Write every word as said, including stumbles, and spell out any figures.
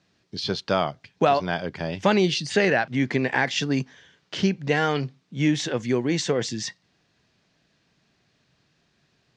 It's just dark. Well, isn't that okay? Funny you should say that. You can actually keep down use of your resources